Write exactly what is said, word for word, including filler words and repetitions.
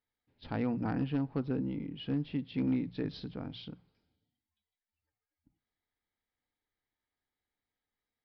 采用男生或者女生去经历这次转世。